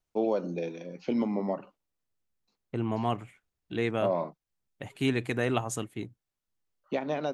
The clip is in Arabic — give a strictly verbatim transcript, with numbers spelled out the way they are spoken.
هو ال- فيلم الممر. الممر. ليه بقى؟ اه. احكي لي كده ايه اللي حصل فيه. يعني انا